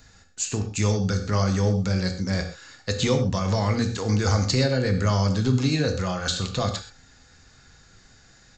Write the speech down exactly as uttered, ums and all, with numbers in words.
stort jobb, ett bra jobb eller ett, ett jobb bara vanligt. Om du hanterar det bra, då blir det ett bra resultat.